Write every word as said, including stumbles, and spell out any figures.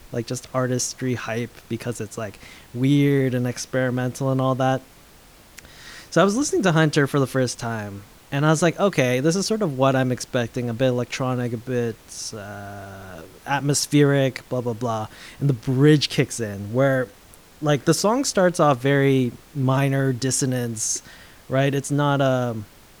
like just artistry hype because it's like weird and experimental and all that. So I was listening to Hunter for the first time, and I was like, okay, this is sort of what I'm expecting, a bit electronic, a bit uh, atmospheric, blah, blah, blah. And the bridge kicks in where like the song starts off very minor dissonance, right? It's not a,